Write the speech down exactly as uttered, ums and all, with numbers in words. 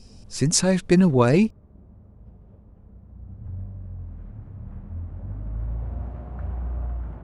since I've been away?